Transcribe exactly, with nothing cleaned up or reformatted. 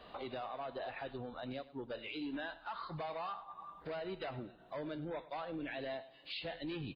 إذا أراد أحدهم أن يطلب العلم أخبر والده أو من هو قائم على شأنه